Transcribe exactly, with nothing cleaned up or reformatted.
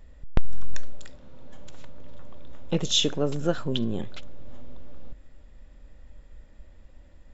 это че глаза хуйня